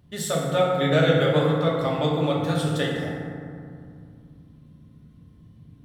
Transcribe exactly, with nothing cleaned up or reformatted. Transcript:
ଇ ଶବ୍ଦ କ୍ରୀଡ଼ାରେ ବ୍ୟବହୃତ ଖମ୍ବକୁ ମଧ୍ୟ ସୂଚାଇଥାଏ।